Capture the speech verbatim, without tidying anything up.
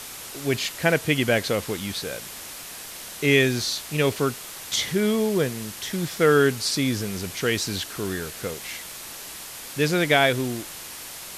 which kind of piggybacks off what you said, is, you know, for two and two-thirds seasons of Trace's career, Coach, this is a guy who